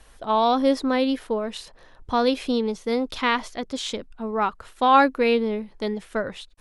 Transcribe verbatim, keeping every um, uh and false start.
all his mighty force, Polyphemus then cast at the ship a rock far greater than the first.